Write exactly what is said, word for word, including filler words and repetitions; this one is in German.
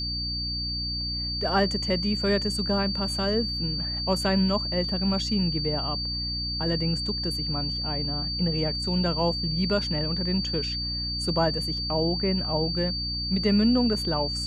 Der alte Teddy feuerte sogar ein paar Salven aus seinem noch älteren Maschinengewehr ab. Allerdings duckte sich manch einer, in Reaktion darauf lieber schnell unter den Tisch, sobald er sich Auge in Auge mit der Mündung des Laufs